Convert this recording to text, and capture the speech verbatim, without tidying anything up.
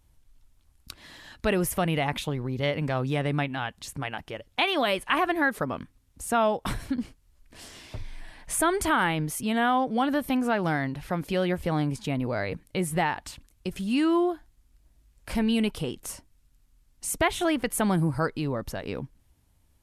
But it was funny to actually read it and go, yeah, they might not, just might not get it. Anyways, I haven't heard from them. So sometimes, you know, one of the things I learned from Feel Your Feelings January is that if you communicate, especially if it's someone who hurt you or upset you,